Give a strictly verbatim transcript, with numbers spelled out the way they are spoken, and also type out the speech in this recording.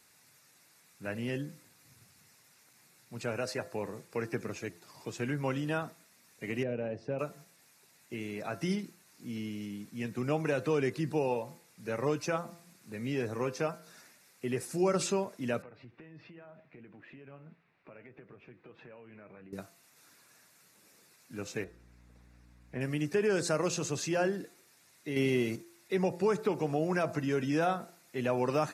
Daniel, muchas gracias por, por este proyecto. José Luis Molina, te quería agradecer eh, a ti y, y en tu nombre a todo el equipo de Rocha, de Mides Rocha, el esfuerzo y la persistencia que le pusieron para que este proyecto sea hoy una realidad. Lo sé. En el Ministerio de Desarrollo Social eh, hemos puesto como una prioridad el abordaje